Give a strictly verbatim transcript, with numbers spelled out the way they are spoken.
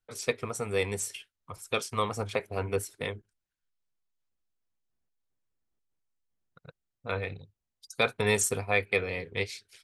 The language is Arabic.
بس شكله مثلا زي النسر، ما افتكرش ان هو مثلا شكل هندسي، فاهم؟ آه، يعني افتكرت نسر حاجة كده يعني، ماشي.